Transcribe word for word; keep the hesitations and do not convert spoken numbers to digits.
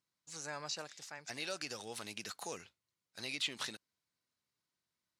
וזה ממש על הכתפיים שלך. אני לא אגיד הרוב, אני אגיד הכל. אני אגיד שמבחינת